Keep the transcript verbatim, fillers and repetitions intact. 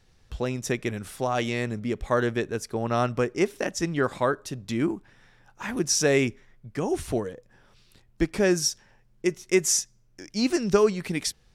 plane ticket and fly in and be a part of it that's going on. But if that's in your heart to do, I would say go for it, because it's, it's, even though you can experience